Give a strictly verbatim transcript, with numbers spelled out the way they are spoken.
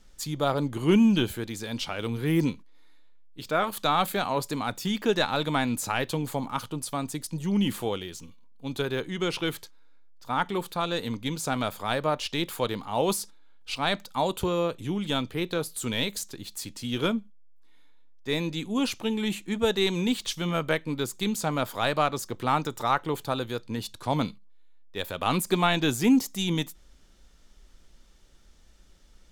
nachvollziehbaren Gründe für diese Entscheidung reden. Ich darf dafür aus dem Artikel der Allgemeinen Zeitung vom achtundzwanzigsten Juni vorlesen. Unter der Überschrift »Traglufthalle im Gimsheimer Freibad steht vor dem Aus« schreibt Autor Julian Peters zunächst, ich zitiere, »Denn die ursprünglich über dem Nichtschwimmerbecken des Gimsheimer Freibades geplante Traglufthalle wird nicht kommen. Der Verbandsgemeinde sind die mit